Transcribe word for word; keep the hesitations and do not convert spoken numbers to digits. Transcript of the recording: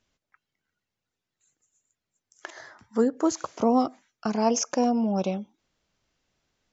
выпуск про аральское море